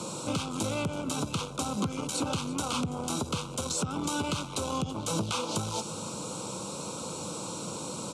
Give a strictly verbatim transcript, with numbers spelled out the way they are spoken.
Время побыть одному, самое то.